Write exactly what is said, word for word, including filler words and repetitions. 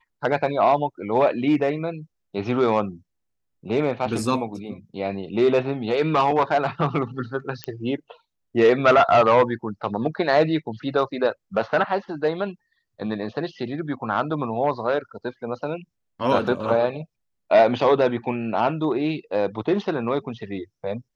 حاجه تانية اعمق، اللي هو ليه دايما يا زيرو يا واحد؟ ليه ما ينفعش الاثنين بالظبط. موجودين؟ يعني ليه لازم يا اما هو فعلا عمله في الفتره الشرير، يا اما لا ده هو بيكون. طب ما ممكن عادي يكون في ده وفي ده. بس انا حاسس دايما ان الانسان الشرير بيكون عنده من وهو صغير كطفل مثلا، عقدة كفطره اه. يعني. آه مش هقول ده، بيكون عنده ايه، بوتنشال ان هو يكون شرير، فاهم؟